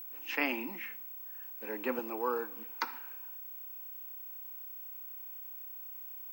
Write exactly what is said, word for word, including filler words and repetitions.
change, that are given the word